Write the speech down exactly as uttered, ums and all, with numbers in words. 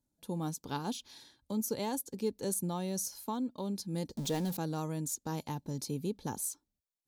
Thomas Brasch. Und zuerst gibt es Neues von und mit Jennifer Lawrence bei Apple T V Plus.